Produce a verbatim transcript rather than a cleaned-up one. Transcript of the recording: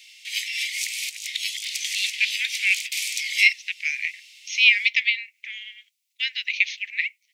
Está padre. Sí, a mí también, yo cuando dejé Fortnite